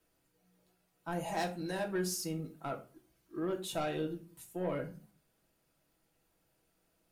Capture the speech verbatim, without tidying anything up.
I have never seen a Rothschild before.